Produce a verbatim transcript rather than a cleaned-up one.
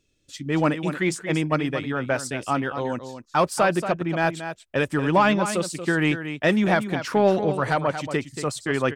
You may want to increase any money that you're investing on your own outside the company match. And if you're relying on Social Security and you have control over how much you take in Social Security, like